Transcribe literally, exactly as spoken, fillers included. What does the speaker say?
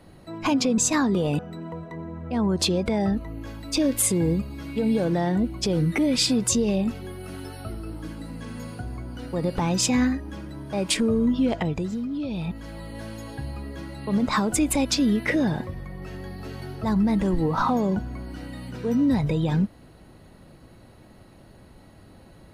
看着笑脸，让我觉得就此拥有了整个世界。我的白纱带出悦耳的音乐，我们陶醉在这一刻，浪漫的午后，温暖的阳光。